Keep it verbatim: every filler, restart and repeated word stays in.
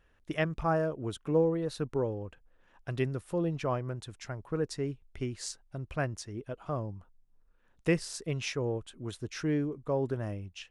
The empire was glorious abroad, and in the full enjoyment of tranquillity, peace, and plenty at home. This, in short, was the true golden age,